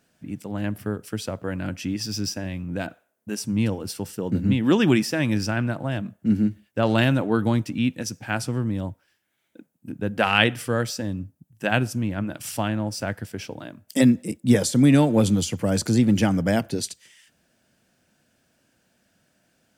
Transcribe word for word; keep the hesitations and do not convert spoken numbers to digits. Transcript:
eat the lamb for, for supper. And now Jesus is saying that this meal is fulfilled mm-hmm. in me. Really what he's saying is I'm that lamb. Mm-hmm. That lamb that we're going to eat as a Passover meal that died for our sin. That is me. I'm that final sacrificial lamb. And yes, and we know it wasn't a surprise because even John the Baptist